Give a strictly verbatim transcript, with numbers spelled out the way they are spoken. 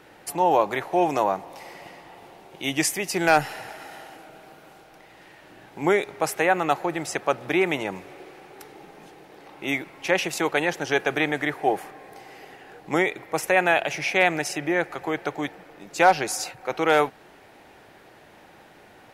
Снова греховного. И действительно, мы постоянно находимся под бременем. И чаще всего, конечно же, это бремя грехов. Мы постоянно ощущаем на себе какую-то такую тяжесть, которая